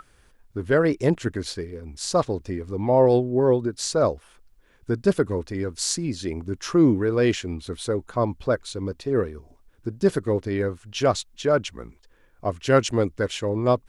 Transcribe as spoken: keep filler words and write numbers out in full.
The very intricacy and subtlety of the moral world itself, the difficulty of seizing the true relations of so complex a material, the difficulty of just judgment, of judgment that shall not